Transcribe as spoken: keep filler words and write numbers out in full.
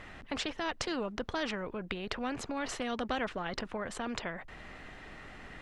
and she thought too of the pleasure it would be to once more sail the Butterfly to Fort Sumter.